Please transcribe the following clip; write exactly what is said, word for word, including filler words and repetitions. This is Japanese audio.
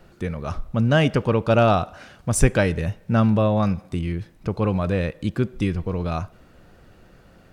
っていうのが、まあ、ないところから、まあ、世界でナンバーワンっていうところまで行くっていうところが